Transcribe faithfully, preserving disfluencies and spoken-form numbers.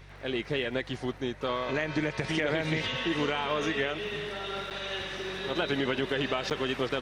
Elég helyen nekifutni itt a lendületet kell venni figurához, igen. Hát lehet, hogy mi vagyunk a hibásak, hogy itt most nem